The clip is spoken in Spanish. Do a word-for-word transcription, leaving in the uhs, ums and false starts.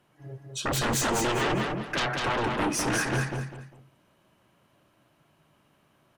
Su sensación capta el paisaje.